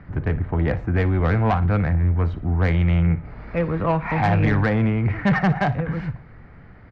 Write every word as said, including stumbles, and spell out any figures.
The day before yesterday we were in London and it was raining. It was awful. Heavy here. raining. It was